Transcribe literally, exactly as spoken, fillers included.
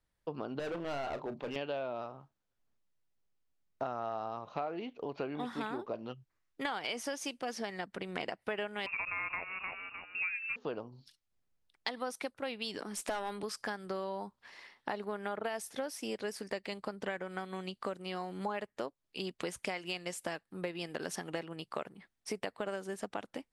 los mandaron a acompañar a, a Hagrid o también me estoy Ajá. equivocando. No, eso sí pasó en la primera, pero no es Fueron. al bosque prohibido. Estaban buscando algunos rastros y resulta que encontraron a un unicornio muerto y pues que alguien le está bebiendo la sangre al unicornio. ¿Sí te acuerdas de esa parte?